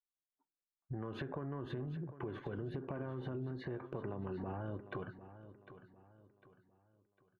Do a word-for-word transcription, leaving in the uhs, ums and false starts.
No se conocen, pues fueron separados al nacer por la malvada Dra.